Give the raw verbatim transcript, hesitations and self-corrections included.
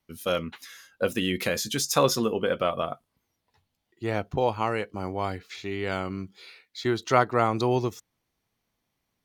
of, um, of the U K. So just tell us a little bit about that. Yeah, poor Harriet, my wife. She um, she was dragged around all of